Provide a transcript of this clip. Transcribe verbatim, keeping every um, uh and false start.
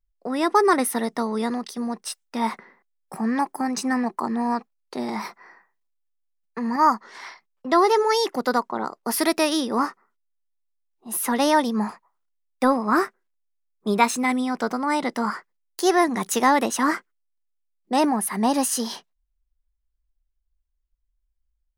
親離れされた親の気持ちってこんな感じなのかなって。まあ、どうでもいいことだから忘れていいよ。それよりも、どう？身だしなみを整えると気分が違うでしょ？目も覚めるし。